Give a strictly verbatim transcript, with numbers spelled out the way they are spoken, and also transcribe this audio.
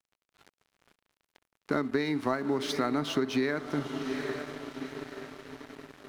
Também vai mostrar na sua dieta